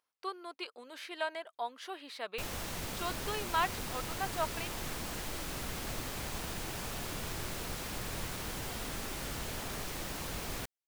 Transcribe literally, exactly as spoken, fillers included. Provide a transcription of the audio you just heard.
পদোন্নতি অনুশীলনের অংশ হিসাবে চোদ্দই মার্চ ঘটনাচক্রে